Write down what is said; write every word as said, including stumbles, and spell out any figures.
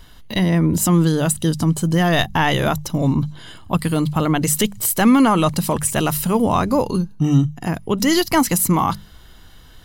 eh, som vi har skrivit om tidigare är ju att hon åker runt på alla de här distriktsstämmorna och låter folk ställa frågor. Mm. Eh, och det är ju ett ganska smart